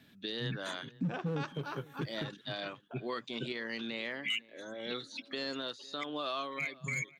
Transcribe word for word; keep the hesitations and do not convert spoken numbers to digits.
bit, uh, and uh, working here and there. Uh, it's been a somewhat all right break.